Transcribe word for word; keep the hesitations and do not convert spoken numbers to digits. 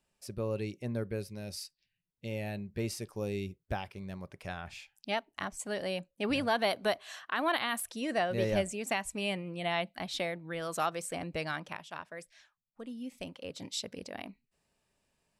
flexibility in their business and basically backing them with the cash. Yep, absolutely. Yeah, we yeah. love it. But I want to ask you though, yeah, because yeah. you just asked me and, you know, I, I shared reels. Obviously, I'm big on cash offers. What do you think agents should be doing?